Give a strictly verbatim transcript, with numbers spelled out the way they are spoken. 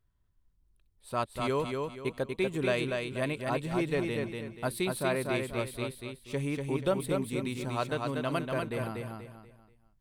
ਸਾਥੀਓ, ਇਕੱਤੀ ਜੁਲਾਈ ਯਾਨੀ ਅੱਜ ਹੀ ਦੇ ਦਿਨ ਅਸੀਂ ਸਾਰੇ ਦੇਸ਼ਵਾਸੀ ਸ਼ਹੀਦ ਊਧਮ ਸਿੰਘ ਜੀ ਦੀ ਸ਼ਹਾਦਤ ਨੂੰ ਨਮਨ ਕਰਦੇ ਹਾਂ।